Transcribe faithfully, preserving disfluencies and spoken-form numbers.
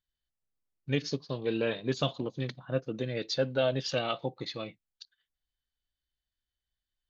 نفسي اقسم بالله لسه مخلصين امتحانات والدنيا يتشدى، نفسي افك شويه.